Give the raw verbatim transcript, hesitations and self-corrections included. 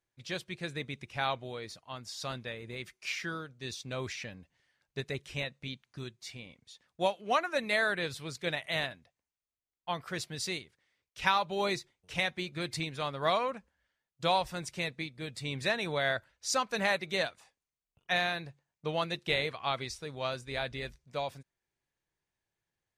just because they beat the Cowboys on Sunday, they've cured this notion that they can't beat good teams. Well, one of the narratives was going to end on Christmas Eve. Cowboys can't beat good teams on the road. Dolphins can't beat good teams anywhere. Something had to give. And the one that gave, obviously, was the idea that the Dolphins